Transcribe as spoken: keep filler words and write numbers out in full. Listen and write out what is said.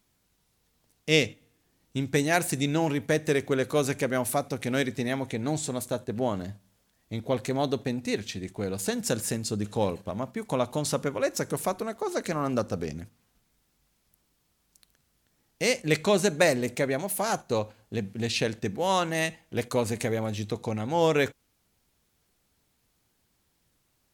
e impegnarsi di non ripetere quelle cose che abbiamo fatto che noi riteniamo che non sono state buone, in qualche modo pentirci di quello, senza il senso di colpa, ma più con la consapevolezza che ho fatto una cosa che non è andata bene. E le cose belle che abbiamo fatto, le, le scelte buone, le cose che abbiamo agito con amore,